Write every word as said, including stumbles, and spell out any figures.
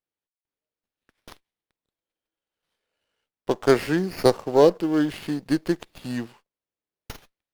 покажи захватывающий детектив